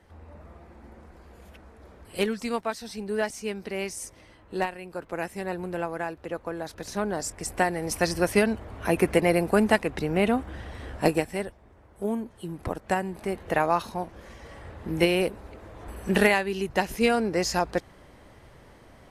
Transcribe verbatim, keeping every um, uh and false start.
El último paso sin duda siempre es la reincorporación al mundo laboral, pero con las personas que están en esta situación hay que tener en cuenta que primero hay que hacer un importante trabajo de rehabilitación de esa persona.